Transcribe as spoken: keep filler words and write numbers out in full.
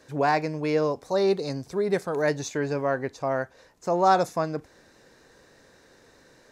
Wagon wheel played in three different registers of our guitar. It's a lot of fun to